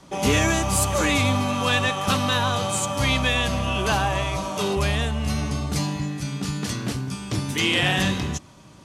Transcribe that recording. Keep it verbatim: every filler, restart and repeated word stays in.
Hear it scream when it come out screaming like the wind. The end.